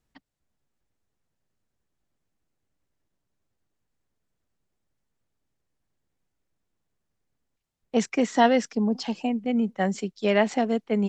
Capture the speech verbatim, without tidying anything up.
Es que sabes que mucha gente ni tan siquiera se ha detenido